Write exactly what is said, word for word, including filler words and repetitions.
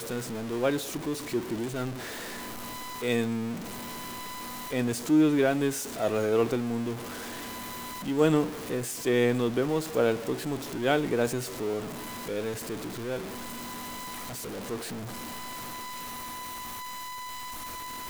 está enseñando varios trucos que utilizan en, en estudios grandes alrededor del mundo. Y bueno, este, nos vemos para el próximo tutorial. Gracias por ver este tutorial. Hasta la próxima.